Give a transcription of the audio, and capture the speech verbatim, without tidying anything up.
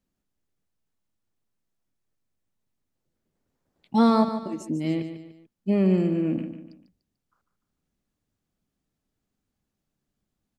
ああ、そうですね。うん。